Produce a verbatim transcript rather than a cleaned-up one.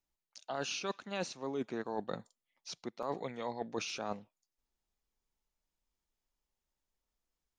— А що князь Великий робе? — спитав у нього Бощан.